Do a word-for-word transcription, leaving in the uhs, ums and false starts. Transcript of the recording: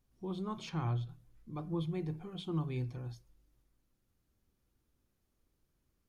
Was not charged, but was made a person of interest.